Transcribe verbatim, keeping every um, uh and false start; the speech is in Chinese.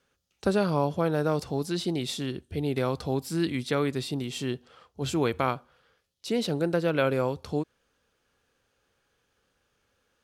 大家好，欢迎来到投资心理室，陪你聊投资与交易的心理室。我是伟爸，今天想跟大家聊聊投。